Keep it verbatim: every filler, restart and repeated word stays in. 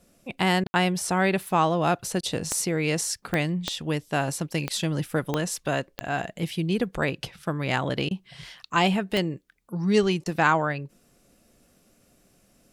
And I'm sorry to follow up such a serious cringe with uh, something extremely frivolous, but uh, if you need a break from reality, I have been really devouring